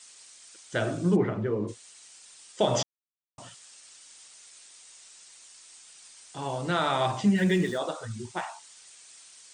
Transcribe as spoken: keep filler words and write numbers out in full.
在路上就放弃。哦，那今天跟你聊得很愉快。